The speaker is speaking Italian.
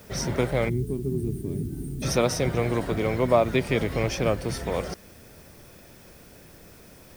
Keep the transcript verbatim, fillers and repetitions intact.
Sì, perché non importa cosa fai, ci sarà sempre un gruppo di Longobardi che riconoscerà il tuo sforzo.